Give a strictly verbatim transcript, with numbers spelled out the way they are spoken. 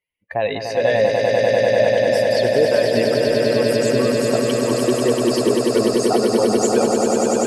Cara, isso é aqueles super-heróis, né, quando você se lançar, tipo, tudo que é pessoa que foi lançada com a missão.